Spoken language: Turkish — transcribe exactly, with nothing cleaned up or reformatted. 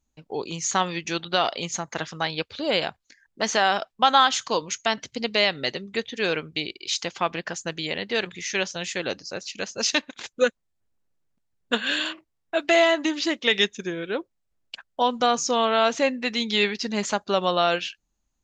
O insan vücudu da insan tarafından yapılıyor ya. Mesela bana aşık olmuş. Ben tipini beğenmedim. Götürüyorum bir işte fabrikasına bir yere. Diyorum ki şurasını şöyle düzelt, şurasını şöyle düzelt. Beğendiğim şekle getiriyorum. Ondan sonra senin dediğin gibi bütün hesaplamalar.